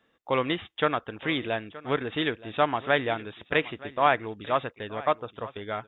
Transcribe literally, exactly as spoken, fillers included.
Kolumnist Jonathan Freedland võrdles hiljuti samas väljaandes Brexitit aegluubis aset leidva katastroofiga